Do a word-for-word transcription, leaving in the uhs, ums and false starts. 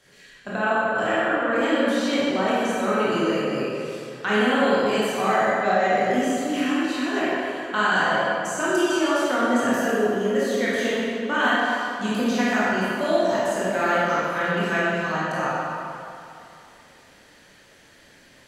about whatever random shit life has thrown at you lately. I know it's hard, but at least we have each other. Uh, some details from this episode will be in the description, but you can check out the full episode guide on finally behind the pod dot com.